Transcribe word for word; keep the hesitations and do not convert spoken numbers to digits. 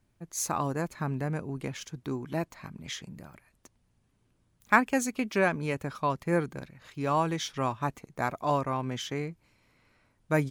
سعادت همدم او گشت و دولت هم نشین دارد. هر کسی که جمعیت خاطر داره، خیالش راحته، در آرامشه و